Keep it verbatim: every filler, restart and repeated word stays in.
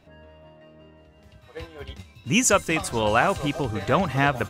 These updates will allow people who don't have the